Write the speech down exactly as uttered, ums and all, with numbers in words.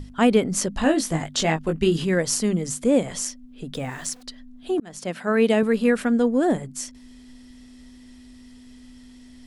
"I didn't suppose that chap would be here as soon as this," he gasped. "He must have hurried over here from the woods."